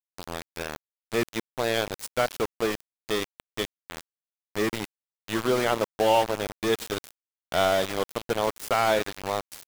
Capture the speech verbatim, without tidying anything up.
like that. Maybe you plan a special place to take pictures. Maybe you're really on the ball when ambitious, uh, you know, something outside and you want